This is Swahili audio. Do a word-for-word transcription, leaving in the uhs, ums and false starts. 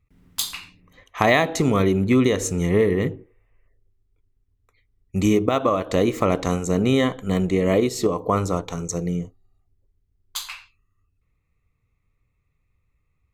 Hayati Mwalimu Julius Nyerere ndiye baba wa taifa la Tanzania na ndiye rais wa kwanza wa Tanzania.